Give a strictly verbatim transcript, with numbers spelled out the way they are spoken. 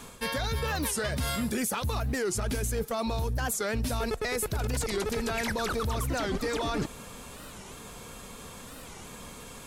Tell them say, this about this I just say from out a Centon. Established eighty-nine but it was ninety-one.